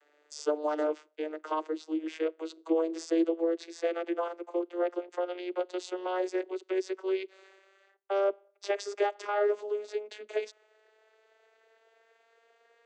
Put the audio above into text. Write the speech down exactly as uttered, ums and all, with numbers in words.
someone of in the conference leadership was going to say the words he said. I do not have the quote directly in front of me, but to surmise it was basically, uh, Texas got tired of losing two cases.